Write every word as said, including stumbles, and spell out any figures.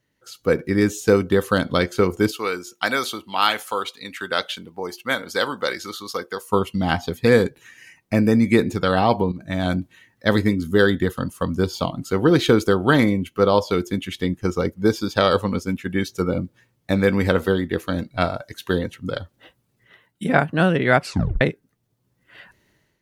but it is so different. Like, so if this was, I know this was my first introduction to Boyz two Men. It was everybody's. This was like their first massive hit. And then you get into their album and everything's very different from this song. So it really shows their range, but also it's interesting because like this is how everyone was introduced to them. And then we had a very different uh, experience from there. Yeah, no, you're absolutely right.